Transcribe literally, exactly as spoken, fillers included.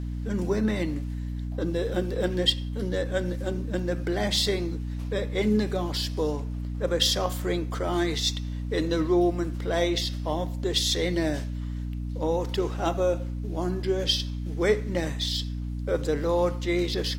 and women, and the and, and the and the and, and, and the blessing uh, in the gospel of a suffering Christ in the Roman place of the sinner, or to have a wondrous witness of the Lord Jesus